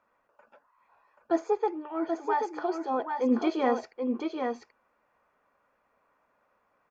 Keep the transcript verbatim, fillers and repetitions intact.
Pacific Northwest Pacific Coastal Northwest Indigenous Indigenous